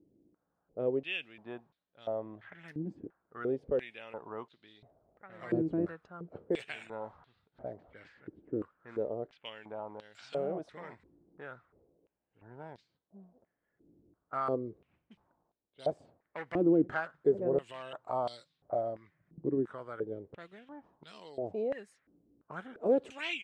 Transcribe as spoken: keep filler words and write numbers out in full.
Uh, we did. We did. Um, How did I miss it? A release party down at Rokeby. Probably uh, invited Tom. Yeah. And, uh, Thanks, Jeff. That's true. In the ox barn down there. So oh, it was fun. Yeah. Very nice. Um, Jess? Oh, by the way, Pat is one of our, uh, um, what do we call that again? Programmer? No. He is. Oh, oh that's right.